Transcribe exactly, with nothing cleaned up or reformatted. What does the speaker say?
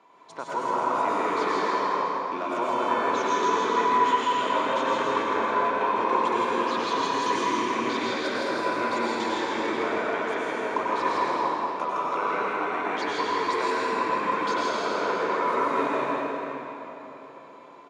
Esta forma nació de ese la forma de resumen de medios, la cual se encuentra en el modo que ustedes se equilibran y siga esta certeza sin servicio para la perfección con ese ser. Al contrario, alegres porque está en el momento exalado de la decoración de la